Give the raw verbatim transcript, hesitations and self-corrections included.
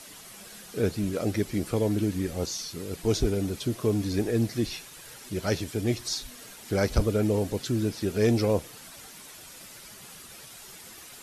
Äh, die angeblichen Fördermittel, die aus äh, Brüssel dann dazukommen, die sind endlich, die reichen für nichts. Vielleicht haben wir dann noch ein paar zusätzliche Ranger.